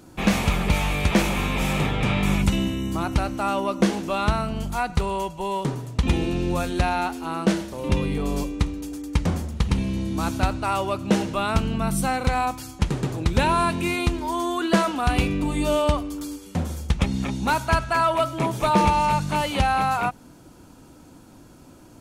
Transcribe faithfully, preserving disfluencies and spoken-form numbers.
Matatawag mo bang adobo kung wala ang toyo? Matatawag mo bang masarap kung laging ulam ay tuyo? Matatawag mo ba kaya